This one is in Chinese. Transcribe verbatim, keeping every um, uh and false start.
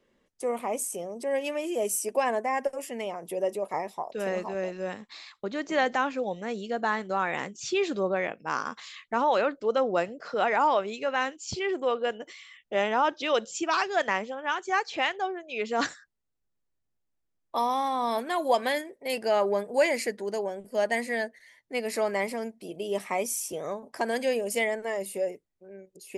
就是还行，就是因为也习惯了，大家都是那样，觉得就还好，挺对好的。对对，我就记得嗯当时我们那一个班有多少人，七十多个人吧。然后我又是读的文科，然后我们一个班七十多个人，然后只有七八个男生，然后其他全都是女生。哦，那我们那个文，我也是读的文科，但是那个时候男生比例还行，可能就有些人在学，嗯，学